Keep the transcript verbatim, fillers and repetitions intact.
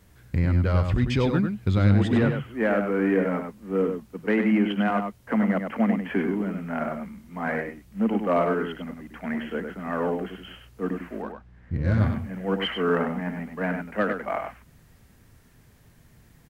And uh, three children, as I understand. Yes, yeah. The uh, the the baby is now coming up twenty-two, and uh, my middle daughter is going to be twenty-six, and our oldest is thirty-four. Yeah. And works for a man named Brandon Tartikoff.